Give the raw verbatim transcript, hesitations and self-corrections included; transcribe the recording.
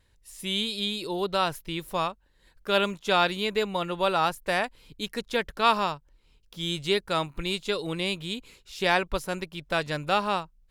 C ई ओ दा अस्तीफा कर्मचारियें दे मनोबल आस्तै इक झटका हा की जे कंपनी च उ'नें गी शैल पसंद कीता जंदा हा।